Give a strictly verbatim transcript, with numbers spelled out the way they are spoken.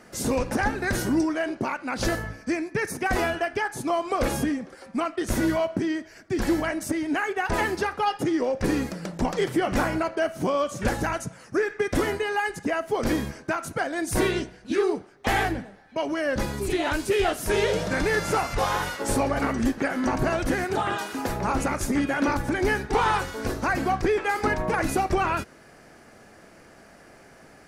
So tell this ruling partnership, in this guy there gets no mercy. Not the C O P, the U N C, neither N J A C or T O P. But if you line up the first letters, read between the lines carefully. That's spelling C U N. But wait, T and T S C, then it's up. So when I meet them a pelting, as I see them a flinging, I go beat them with guys up.